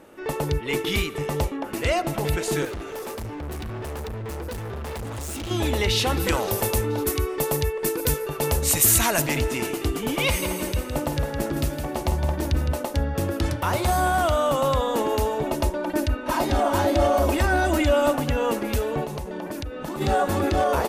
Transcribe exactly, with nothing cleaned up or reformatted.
Les guides, les professeurs. Voici les champions. C'est ça la vérité. Aïe oh, aïe oh, aïe oh, yo yo yo yo yo yo.